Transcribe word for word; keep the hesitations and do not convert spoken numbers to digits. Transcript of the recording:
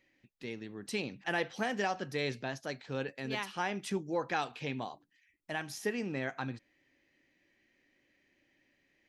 daily routine. And I planned it out the day as best I could. And yeah. the time to work out came up. And I'm sitting there. I'm